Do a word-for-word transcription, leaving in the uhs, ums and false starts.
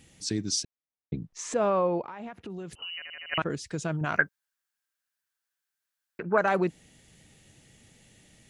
say the same thing. So I have to live first because I'm not a, what I would